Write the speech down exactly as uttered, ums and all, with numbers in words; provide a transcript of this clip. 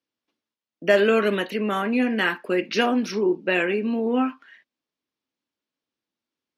Dal loro matrimonio nacque John Drew Barrymore